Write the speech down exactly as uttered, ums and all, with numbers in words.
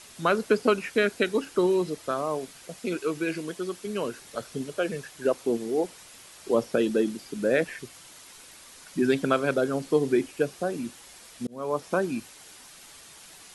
Mas o pessoal diz que é, que é gostoso e tal. Assim, eu vejo muitas opiniões. Assim, muita gente que já provou o açaí daí do Sudeste dizem que na verdade é um sorvete de açaí. Não é o açaí.